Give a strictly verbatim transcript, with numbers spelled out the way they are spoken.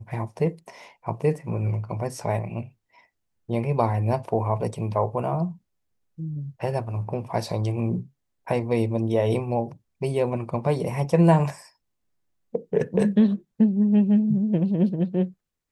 phải học tiếp. Học tiếp thì mình còn phải soạn những cái bài nó phù hợp với trình độ của nó. Ừ. Thế là mình cũng phải soạn những, thay vì mình dạy một, bây giờ mình còn phải dạy hai chấm năm.